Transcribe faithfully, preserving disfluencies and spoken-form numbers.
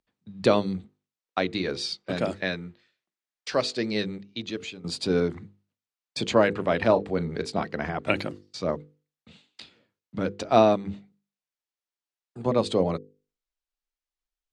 dumb ideas and, okay. and trusting in Egyptians to to try and provide help when it's not going to happen. Okay. So, but um, what else do I want to?